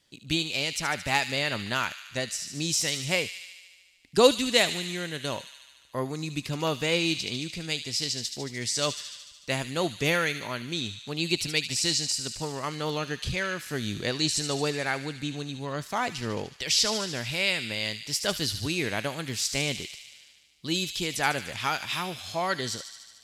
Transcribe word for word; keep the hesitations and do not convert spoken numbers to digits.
being anti-Batman. I'm not. That's me saying, hey, go do that when you're an adult or when you become of age and you can make decisions for yourself that have no bearing on me. When you get to make decisions to the point where I'm no longer caring for you, at least in the way that I would be when you were a five-year-old. They're showing their hand, man. This stuff is weird. I don't understand it. Leave kids out of it. How how hard is it?